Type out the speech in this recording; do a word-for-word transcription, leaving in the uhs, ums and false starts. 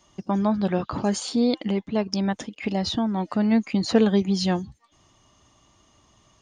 Indépendants de leur crossier, les plaques d'immatriculation n'ont connu qu'une seule révision.